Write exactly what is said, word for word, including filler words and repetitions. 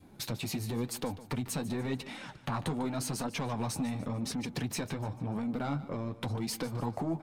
tisícdeväťstotridsaťdeväť. Táto vojna sa začala vlastne, myslím, že tridsiateho novembra toho istého roku.